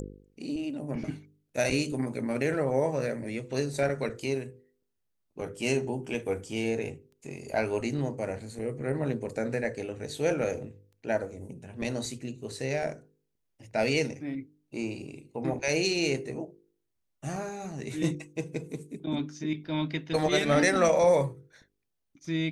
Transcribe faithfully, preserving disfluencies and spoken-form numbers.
Y no fue mal. Ahí como que me abrieron los ojos, digamos, yo podía usar cualquier, cualquier bucle, cualquier este, algoritmo para resolver el problema, lo importante era que lo resuelva. Claro que mientras menos cíclico sea, está bien. Sí. Y como que ahí, este, uh, ah, sí. Como que sí, como que te como que me abrieron los ojos. Sí.